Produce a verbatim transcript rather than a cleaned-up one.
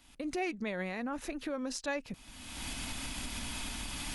Indeed, Mary Ann, I think you are mistaken.